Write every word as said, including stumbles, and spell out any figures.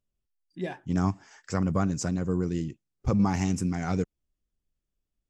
Yeah. You know, because I'm in abundance. I never really put my hands in my other